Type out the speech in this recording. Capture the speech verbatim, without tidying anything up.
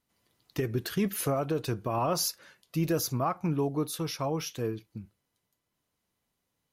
Der Betrieb förderte Bars, die das Markenlogo zur Schau stellten.